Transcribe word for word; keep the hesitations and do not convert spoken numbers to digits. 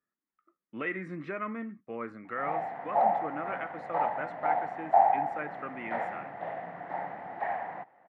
Ladies and gentlemen, boys and girls, welcome to another episode of Best Practices Insights from the Inside.